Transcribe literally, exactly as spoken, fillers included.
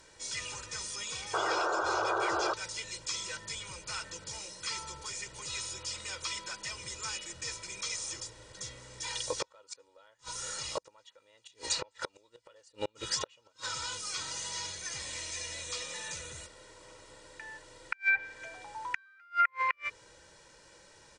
Ao tocar o celular, automaticamente o som fica mudo e aparece o número que está chamando.